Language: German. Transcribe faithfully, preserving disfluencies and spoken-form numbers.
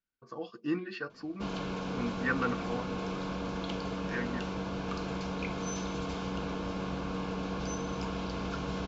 Ist auch ähnlich erzogen und wie haben deine Frau reagiert?